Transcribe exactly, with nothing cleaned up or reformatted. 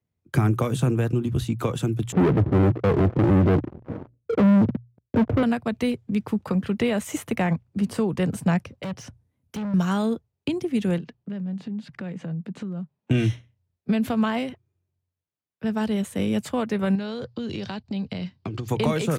Karen Gøjseren, hvad er det nu lige præcis Gøjseren betyder? Det tror nok var det, vi kunne konkludere sidste gang, vi tog den snak, at det er meget individuelt, hvad man synes, Gøjseren betyder. Mm. Men for mig, hvad var det, jeg sagde? Jeg tror, det var noget ud i retning af Om du får en gøjser...